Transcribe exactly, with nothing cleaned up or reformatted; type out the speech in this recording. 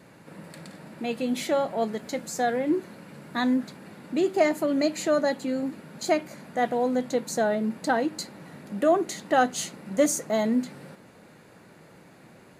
making sure all the tips are in. And be careful, make sure that you check that all the tips are in tight. Don't touch this end.